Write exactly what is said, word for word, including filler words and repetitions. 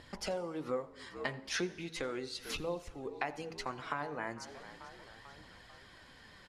Water River and tributaries flow through Addington Highlands.